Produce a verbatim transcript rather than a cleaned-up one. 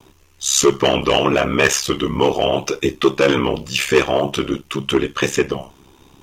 Cependant, la messe de Morante est totalement différente de toutes les précédentes.